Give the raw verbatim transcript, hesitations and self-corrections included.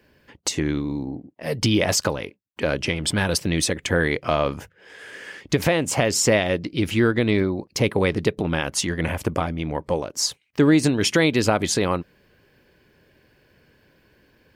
to de-escalate. Uh, James Mattis, the new Secretary of Defense, has said, if you're going to take away the diplomats, you're going to have to buy me more bullets. The reason restraint is obviously on